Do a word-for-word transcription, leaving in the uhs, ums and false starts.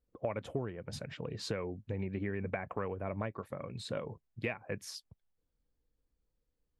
auditorium, essentially. So they need to hear you in the back row without a microphone. So yeah, it's